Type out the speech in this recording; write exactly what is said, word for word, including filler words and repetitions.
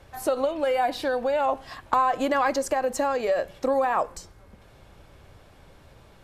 Absolutely, I sure will. Uh, you know, I just got to tell you, throughout